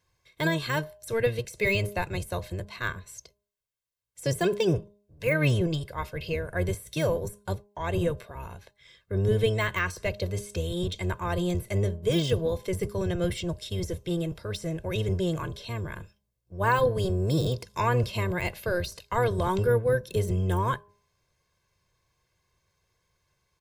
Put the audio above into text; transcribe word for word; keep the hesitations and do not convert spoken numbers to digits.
And I have sort of experienced that myself in the past. So something very unique offered here are the skills of audioprov, removing that aspect of the stage and the audience and the visual, physical, and emotional cues of being in person or even being on camera. While we meet on camera at first, our longer work is not